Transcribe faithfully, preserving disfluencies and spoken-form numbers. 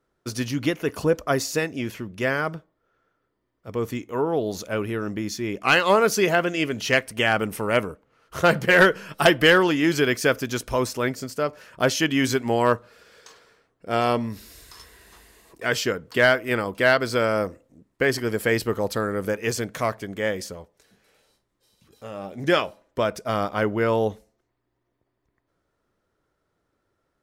Did you get the clip I sent you through Gab about the Earls out here in B C? I honestly haven't even checked Gab in forever. I, bar I barely use it except to just post links and stuff. I should use it more. Um, I should. Gab, you know, Gab is a, basically the Facebook alternative that isn't cucked and gay, so. Uh, no, but uh, I will...